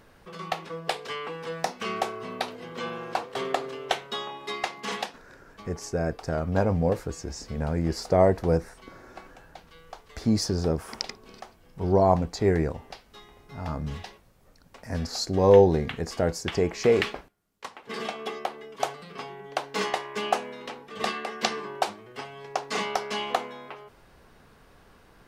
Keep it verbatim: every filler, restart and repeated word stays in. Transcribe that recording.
It's that uh, metamorphosis, you know, you start with pieces of raw material, um, and slowly it starts to take shape.